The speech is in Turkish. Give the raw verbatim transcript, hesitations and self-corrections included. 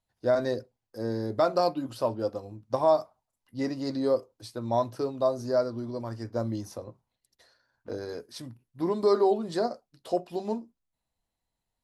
Yani e, ben daha duygusal bir adamım. Daha yeri geliyor işte mantığımdan ziyade duygulama hareket eden bir insanım. E, şimdi durum böyle olunca toplumun